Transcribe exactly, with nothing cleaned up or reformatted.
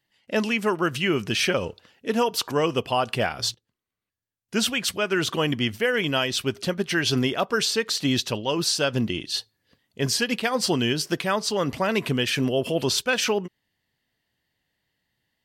and leave a review of the show. It helps grow the podcast. This week's weather is going to be very nice with temperatures in the upper sixties to low seventies. In City Council news, the Council and Planning Commission will hold a special